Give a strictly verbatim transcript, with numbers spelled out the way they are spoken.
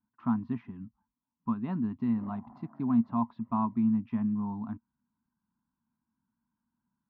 transition. But at the end of the day, like particularly when he talks about being a general and